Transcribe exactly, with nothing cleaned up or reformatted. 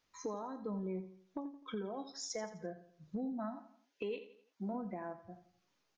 fois dans le folklore serbe, roumain et moldave.